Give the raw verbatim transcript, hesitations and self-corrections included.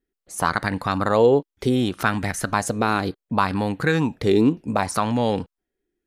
สารพันความรู้ที่ฟังแบบสบายๆบ่ายโมงครึ่งถึงบ่ายสองโมง